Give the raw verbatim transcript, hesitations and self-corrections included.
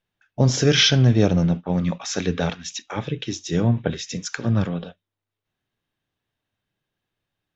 Он совершенно верно напомнил о солидарности Африки с делом палестинского народа.